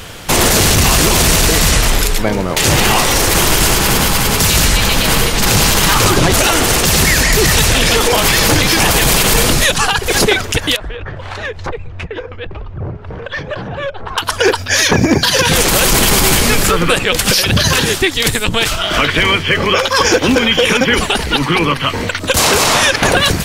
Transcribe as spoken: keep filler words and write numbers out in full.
ごめんごめん。入った。喧嘩やめろ。喧嘩やめろ。そんなよ。敵目の前に。作戦は成功だ。本部に帰還せよ。ご苦労だった。